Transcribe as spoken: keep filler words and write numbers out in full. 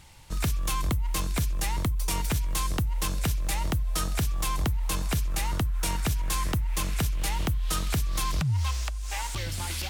Where's my